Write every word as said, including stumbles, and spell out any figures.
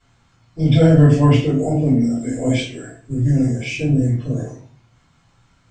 The dagger forced an opening of the oyster, revealing a shimmering pearl.